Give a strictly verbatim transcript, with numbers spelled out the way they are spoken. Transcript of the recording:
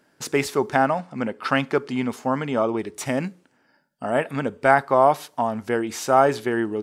Space fill panel, I'm going to crank up the uniformity all the way to ten. All right, I'm going to back off on vary size, vary rotation.